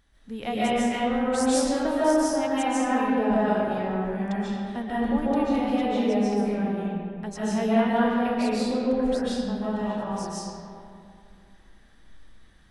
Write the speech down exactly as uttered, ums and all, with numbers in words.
The ex-emperor still felt anxiety about you, and pointed to Genji as his enemy, as he had not been a single person of that office.